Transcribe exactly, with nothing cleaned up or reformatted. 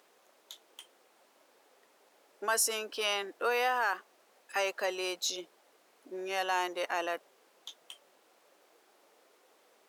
Masinke'en ɗo yaha haykaleeji nyalaande Alat.